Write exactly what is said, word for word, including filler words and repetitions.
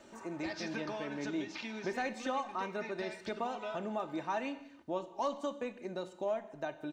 in the Indian Premier League. Besides Shaw, Andhra Pradesh skipper Hanuma Vihari was also picked in the squad that will